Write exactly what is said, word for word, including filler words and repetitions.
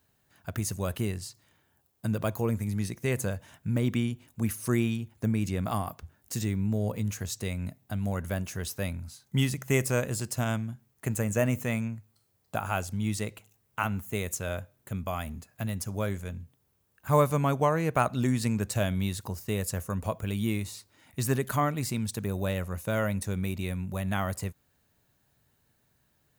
a piece of work is, and that by calling things music theatre, maybe we free the medium up to do more interesting and more adventurous things. Music theatre is a term, contains anything that has music and theatre combined and interwoven. However, my worry about losing the term musical theatre from popular use is that it currently seems to be a way of referring to a medium where narrative